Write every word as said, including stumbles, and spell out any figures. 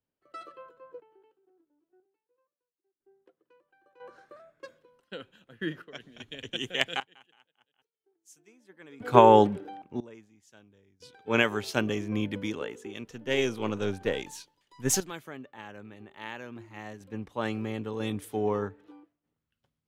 Are you recording me? Yeah. So these are going to be called Lazy Sundays whenever Sundays need to be lazy, and today is one of those days. This is my friend Adam, and Adam has been playing mandolin for